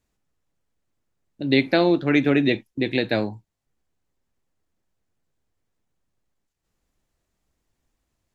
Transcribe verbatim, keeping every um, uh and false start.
देखता हूँ, थोड़ी थोड़ी देख देख लेता हूँ।